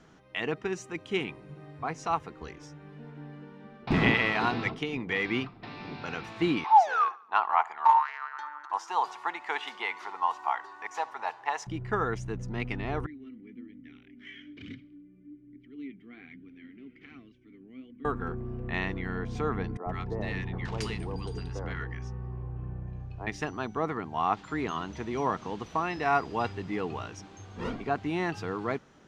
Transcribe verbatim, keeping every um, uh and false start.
Oedipus the King by Sophocles. Hey, I'm the king, baby. But of Thebes, uh, not rock and roll. Well, still, it's a pretty cushy gig for the most part, except for that pesky curse that's making everyone wither and die. It's really a drag when there are no cows for the royal burger, and your servant drops dead in your plate of wilted asparagus. I sent my brother-in-law, Creon, to the oracle to find out what the deal was. He got the answer right